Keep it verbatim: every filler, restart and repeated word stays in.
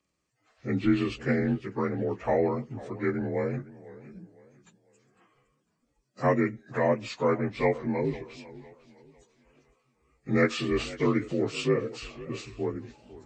And Jesus came to bring a more tolerant and forgiving way. How did God describe himself to Moses? In Exodus thirty-four six, this is what he